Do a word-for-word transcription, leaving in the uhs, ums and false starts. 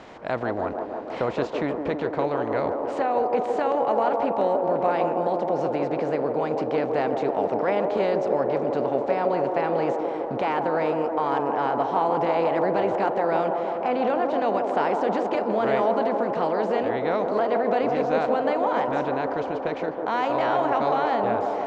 everyone. So it's just choose, pick your color and go. So it's so, a lot of people were buying multiples of these because they were going to give them to all the grandkids or give them to the whole family. The family's gathering on uh, the holiday and everybody's got their own. And you don't have to know what size, so just get one right. in all the different colors and there you go. Let everybody Easy pick which one they want. Imagine that Christmas picture. I know, how colors. fun. Yes.